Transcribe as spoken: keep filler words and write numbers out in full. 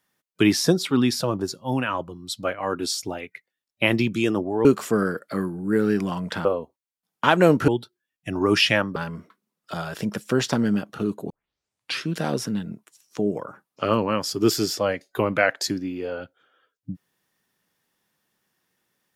but he's since released some of his own albums by artists like Andy B. and the World for a really long time. Oh, I've known Pook and Rochambeau. Uh, I think the first time I met Pook was two thousand four. Oh, wow. So this is like going back to the... Uh,